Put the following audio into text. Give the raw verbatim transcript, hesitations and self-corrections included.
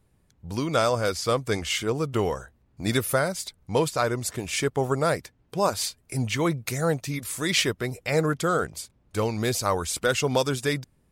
Blue Nile has something she'll adore. Need it fast? Most items can ship overnight. Plus, enjoy guaranteed free shipping and returns. Don't miss our special Mother's Day.